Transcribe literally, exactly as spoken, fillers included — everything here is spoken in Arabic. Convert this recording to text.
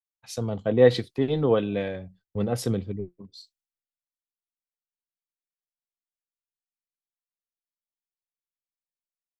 احسن ما نخليها شفتين ولا ونقسم الفلوس.